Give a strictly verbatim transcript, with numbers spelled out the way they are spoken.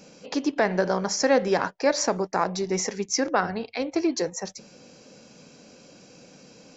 e che dipenda da una storia di hacker, sabotaggi dei servizi urbani e intelligenze artificiali.